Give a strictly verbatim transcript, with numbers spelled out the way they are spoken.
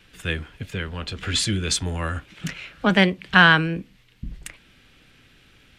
if they if they want to pursue this more. Well, then um,